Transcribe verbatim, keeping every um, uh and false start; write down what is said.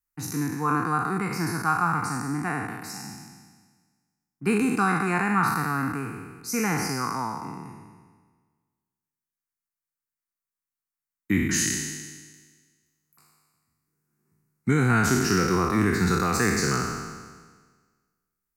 Ilmestynyt vuonna tuhatyhdeksänsataakahdeksankymmentäyhdeksän. Digitointi ja remasterointi Silencio Oy. yksi. Myöhään syksyllä tuhatyhdeksänsataaseitsemän